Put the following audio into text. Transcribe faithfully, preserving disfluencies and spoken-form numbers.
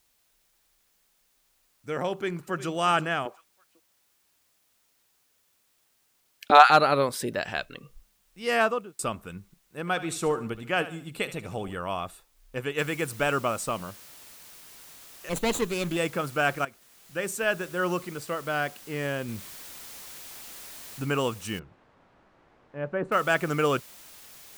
They're hoping for July now. I, I, I don't see that happening. Yeah, they'll do something. It might be shortened, but you got you, you can't take a whole year off if it, if it gets better by the summer. Especially if the N B A comes back. Like they said that they're looking to start back in the middle of June. And if they start back in the middle of